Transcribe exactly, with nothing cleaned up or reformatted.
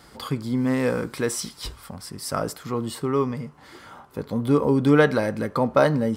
entre guillemets euh, classique. Enfin, c'est, ça reste toujours du solo, mais en fait, on de, au-delà de la, de la campagne, là,